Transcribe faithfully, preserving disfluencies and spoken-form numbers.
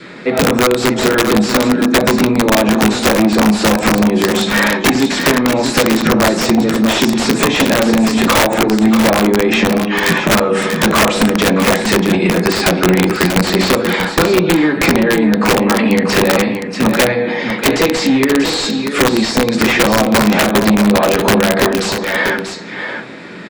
of those observed in some epidemiological studies on cell phone users. These experimental studies provide sufficient evidence to call for the reevaluation of the carcinogenic activity of this type of radio frequency. So let me be your canary in the coal mine here today, okay? It takes years for these things to show up on epidemiological records.